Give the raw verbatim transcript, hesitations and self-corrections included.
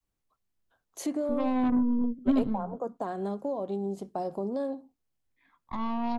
지금 그럼, 음, 애가 음. 아무것도 안 하고 어린이집 말고는? 아,